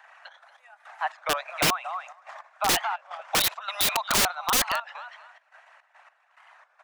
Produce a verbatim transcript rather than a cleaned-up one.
I just got to get going. But when you put the new book out of the market,